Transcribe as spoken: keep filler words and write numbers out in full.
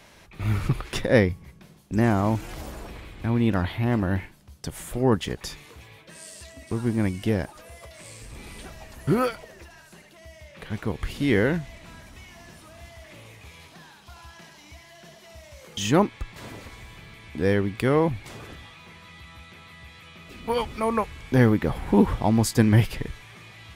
Okay. Now, now we need our hammer to forge it. What are we gonna get? Gotta go up here. Jump. There we go. Whoa, no, no. There we go. Whew, almost didn't make it.